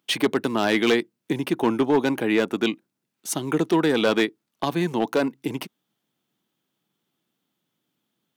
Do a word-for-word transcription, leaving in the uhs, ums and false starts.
രക്ഷിക്കപ്പെട്ട നായകളെ എനിക്ക് കൊണ്ടുപോകാൻ കഴിയാത്തതിൽ സങ്കടത്തോടെയല്ലാതെ അവയെ നോക്കാൻ എനിക്ക്